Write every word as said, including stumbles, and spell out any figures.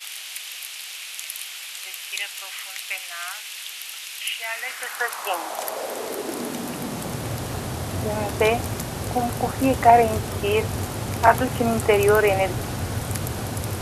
Respiră profund pe nas și alege să simți. Simte cum cu fiecare inspir aduci în interior energie.